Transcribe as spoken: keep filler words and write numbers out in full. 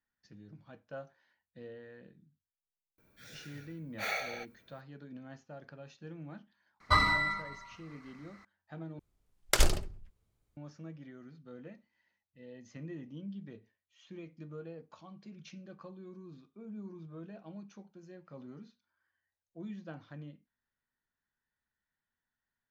Seviyorum. Hatta, eee, Eskişehir'deyim ya, eee, Kütahya'da üniversite arkadaşlarım var. Onlar mesela Eskişehir'e geliyor. Hemen havasına giriyoruz böyle. Eee, senin de dediğin gibi sürekli böyle kan ter içinde kalıyoruz, ölüyoruz böyle ama çok da zevk alıyoruz. O yüzden hani